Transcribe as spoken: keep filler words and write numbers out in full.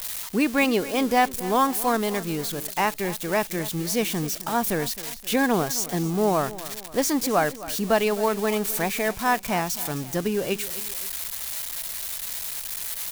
We bring you in-depth, long-form interviews with actors, directors, musicians, authors, journalists, and more. Listen to our Peabody Award-winning Fresh Air podcast from W H